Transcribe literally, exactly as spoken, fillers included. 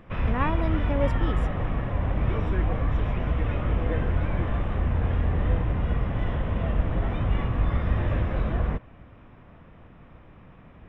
In Ireland there was peace.